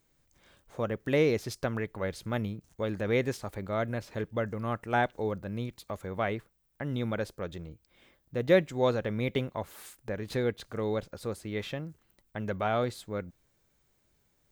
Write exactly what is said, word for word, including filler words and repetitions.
For a play, a system requires money, while the wages of a gardener's helper do not lap over the needs of a wife and numerous progeny. The judge was at a meeting of the Research Growers Association, and the boys were